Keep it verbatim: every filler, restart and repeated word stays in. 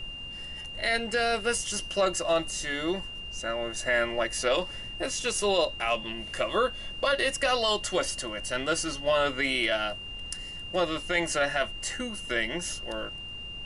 And uh, this just plugs onto Soundwave's hand like so. It's just a little album cover, but it's got a little twist to it, and this is one of the uh, one of the things that have two things, or